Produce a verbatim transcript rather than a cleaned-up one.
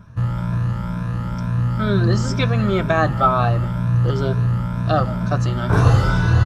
Hmm, this is giving me a bad vibe. There's a... oh, cutscene, okay.